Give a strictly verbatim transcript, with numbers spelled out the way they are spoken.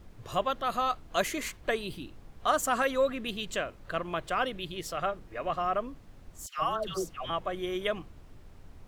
भवतः अशिष्टैः असहयोगिभिः च कर्मचारिभिः सह व्यवहारं साधु समापयेयम्।